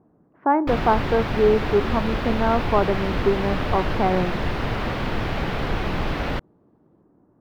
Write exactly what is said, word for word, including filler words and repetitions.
Find the fastest way to Commissioner for the Maintenance of Parents.